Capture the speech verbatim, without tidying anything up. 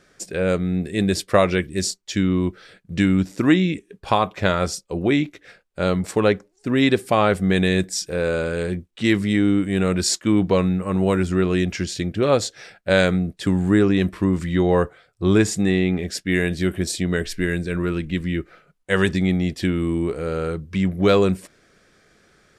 um, in this project is to do three podcasts a week um, for like three to five minutes, uh, give you, you know, the scoop on, on what is really interesting to us, um, to really improve your listening experience, your consumer experience, and really give you everything you need to uh, be well informed